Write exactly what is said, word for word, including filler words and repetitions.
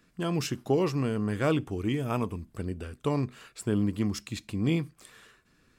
Μια μουσικός με μεγάλη πορεία, άνω των πενήντα ετών, στην ελληνική μουσική σκηνή.